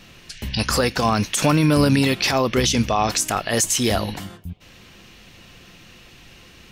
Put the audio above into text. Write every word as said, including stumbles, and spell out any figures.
and click on twenty millimeter calibration box.stl.